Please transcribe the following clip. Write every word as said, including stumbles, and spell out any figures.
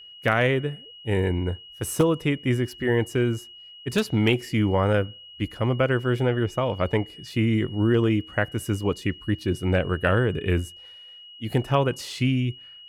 guide and facilitate these experiences. It just makes you want to become a better version of yourself. I think she really practices what she preaches in that regard. Is you can tell that she